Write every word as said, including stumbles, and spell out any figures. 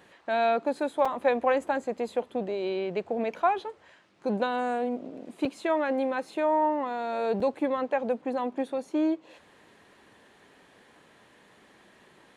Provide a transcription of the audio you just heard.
Euh, que ce soit, enfin pour l'instant c'était surtout des, des courts-métrages, que dans fiction, animation, euh, documentaire de plus en plus aussi.